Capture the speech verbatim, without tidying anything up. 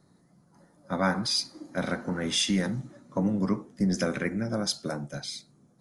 Abans es reconeixien com un grup dins del regne de les plantes.